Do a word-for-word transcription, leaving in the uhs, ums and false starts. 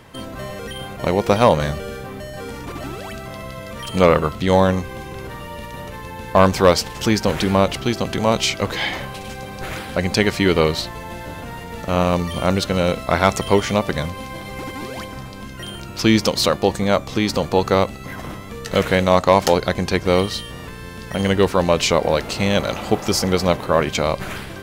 Like, what the hell, man? Whatever. Bjorn. Arm thrust. Please don't do much. Please don't do much. Okay. I can take a few of those. Um, I'm just gonna... I have to potion up again. Please don't start bulking up. Please don't bulk up. Okay, knock off. I'll, I can take those. I'm gonna go for a mud shot while I can and hope this thing doesn't have karate chop.